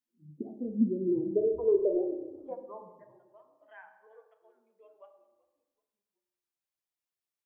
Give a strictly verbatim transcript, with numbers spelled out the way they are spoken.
après jigéen ñoom ba nga xamante ne ceeb boobu def na ko raar loolu taxoon ñu doon wax